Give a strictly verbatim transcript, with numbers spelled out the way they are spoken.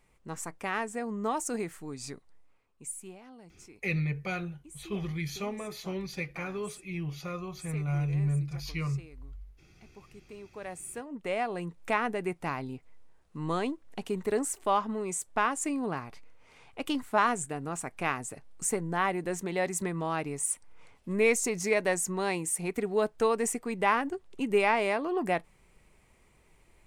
Nossa casa é o nosso refúgio. En Nepal, sus rizomas son secados y usados en la alimentación. É porque tem o coração dela em cada detalhe. Mãe é quem transforma um espaço em um lar. É quem faz da nossa casa o cenário das melhores memórias. Neste Dia das Mães, retribua todo esse cuidado e dê a ela o lugar